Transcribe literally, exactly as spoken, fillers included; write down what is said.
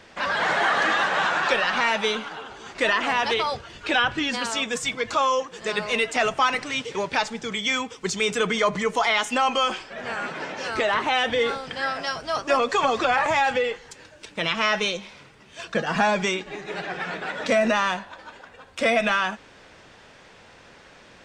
Could I have it? Could I have it? Can I please no. receive the secret code no. that if in it telephonically, it will patch me through to you, which means it'll be your beautiful ass number? No, no. Could I have it? No, no, no, no. No, come on, could I have it? Can I have it? Could I have it? Can I? Can I?